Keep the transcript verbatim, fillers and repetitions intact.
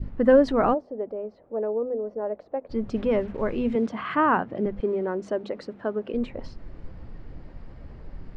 For those were also the days when a woman was not expected to give or even to have an opinion on subjects of public interest.